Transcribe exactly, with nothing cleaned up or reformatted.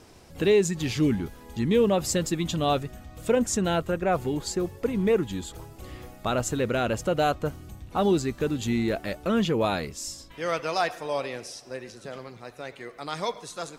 treze de julho de mil novecentos e vinte e nove, Frank Sinatra gravou seu primeiro disco. Para celebrar esta data, a música do dia é Angel Eyes. You're a delightful audience, ladies and gentlemen. I thank you. And I hope this doesn't